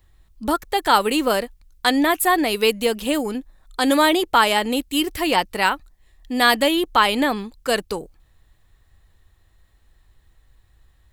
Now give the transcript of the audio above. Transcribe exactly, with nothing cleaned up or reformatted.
भक्त कावडीवर अन्नाचा नैवेद्य घेऊन अनवाणी पायांनी तीर्थयात्रा, नादई पायनम करतो.